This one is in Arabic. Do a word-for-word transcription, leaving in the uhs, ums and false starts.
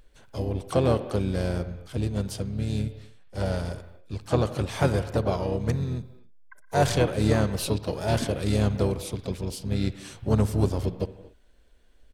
أو القلق ال- خلينا نسميه آه، القلق الحذر تبعه من آخر أيام السلطة وآخر أيام دور السلطة الفلسطينية ونفوذها في الضفة.